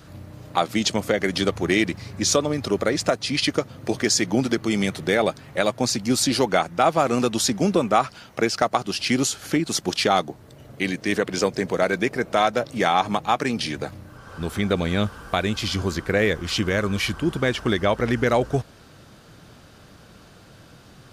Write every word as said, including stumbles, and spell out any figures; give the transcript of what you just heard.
A vítima foi agredida por ele e só não entrou para a estatística porque, segundo o depoimento dela, ela conseguiu se jogar da varanda do segundo andar para escapar dos tiros feitos por Tiago. Ele teve a prisão temporária decretada e a arma apreendida. No fim da manhã, parentes de Rosicréia estiveram no Instituto Médico Legal para liberar o corpo.